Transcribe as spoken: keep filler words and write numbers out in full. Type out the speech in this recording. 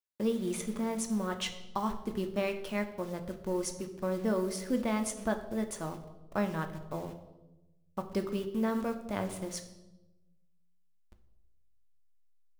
Ladies who dance much ought to be very careful not to pose before those who dance but little or not at all. Of the great number of dances